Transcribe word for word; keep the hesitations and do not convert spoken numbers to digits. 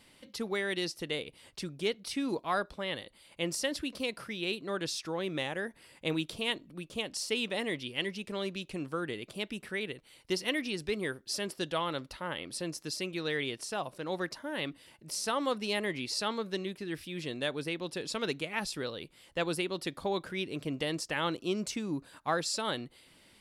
to where it is today, to get to our planet. And since we can't create nor destroy matter, and we can't we can't save energy, energy can only be converted, it can't be created. This energy has been here since the dawn of time, since the singularity itself. And over time, some of the energy, some of the nuclear fusion that was able to, some of the gas really, that was able to co-accrete and condense down into our sun,